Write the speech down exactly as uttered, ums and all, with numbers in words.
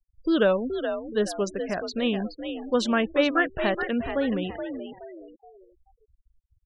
Pluto, this was the cat's name, was my favorite pet and playmate.